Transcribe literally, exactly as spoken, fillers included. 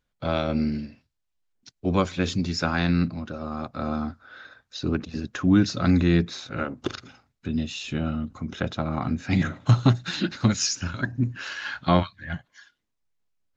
ähm, Oberflächendesign oder äh, so diese Tools angeht, äh, bin ich äh, kompletter Anfänger, muss ich sagen. Aber ja.